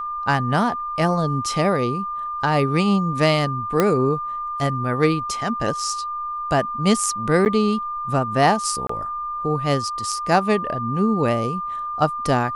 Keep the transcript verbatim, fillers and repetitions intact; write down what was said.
are not Ellen Terry, Irene Van Brugh, and Marie Tempest, but Miss Birdie Vavassor, who has discovered a new way of dark